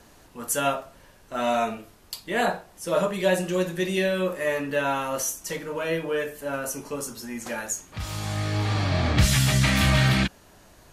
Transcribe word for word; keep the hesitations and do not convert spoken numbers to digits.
What's up? Um, yeah, so I hope you guys enjoyed the video, and uh, let's take it away with uh, some close-ups of these guys.